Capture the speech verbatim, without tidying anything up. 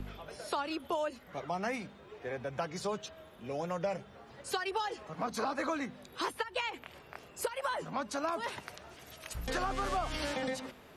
Sorry बोल। वर्मा नहीं, तेरे दद्दा की सोच। Loan order. सॉरी बोल। वर्मा चला दे गोली। हंसा क्या? सॉरी बोल। वर्मा चला चला वर्मा।